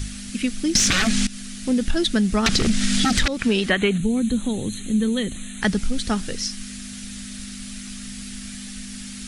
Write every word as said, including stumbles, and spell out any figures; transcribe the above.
If you please, sir, when the postman brought it, he told me that they'd bored the holes in the lid at the post office.